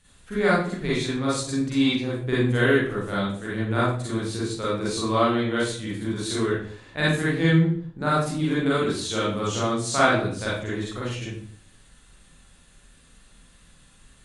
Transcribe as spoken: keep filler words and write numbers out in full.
Preoccupation must indeed have been very profound for him not to insist on this alarming rescue through the sewer, and for him not to even notice Jean Valjean's silence after his question.